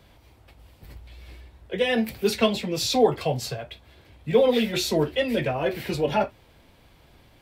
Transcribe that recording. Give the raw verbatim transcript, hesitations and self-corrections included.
Again, this comes from the sword concept. You don't want to leave your sword in the guy, because what happens